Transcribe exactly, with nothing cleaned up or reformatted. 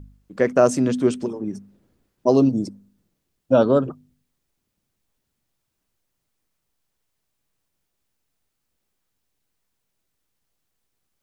O que é que está assim nas tuas playlists? Fala-me disso. Já agora?